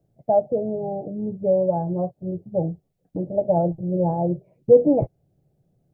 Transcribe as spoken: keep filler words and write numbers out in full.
Só tem o, o museu lá. Nossa, muito bom. Muito legal de ir lá. E, e assim,